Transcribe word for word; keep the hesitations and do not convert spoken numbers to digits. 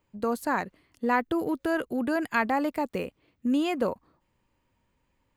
ᱫᱚᱥᱟᱨ ᱞᱟᱹᱴᱩ ᱩᱛᱟᱹᱨ ᱩᱰᱟᱹᱱ ᱟᱰᱟ ᱞᱮᱠᱟᱛᱮ ᱱᱤᱭᱟᱹ ᱫᱚ